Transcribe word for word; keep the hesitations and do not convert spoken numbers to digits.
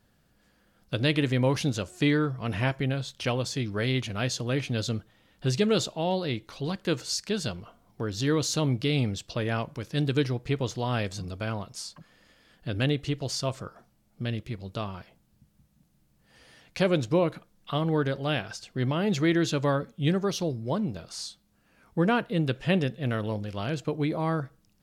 The negative emotions of fear, unhappiness, jealousy, rage, and isolationism has given us all a collective schism where zero-sum games play out with individual people's lives in the balance. And many people suffer. Many people die. Kevin's book, Onward at Last, reminds readers of our universal oneness. We're not independent in our lonely lives, but we are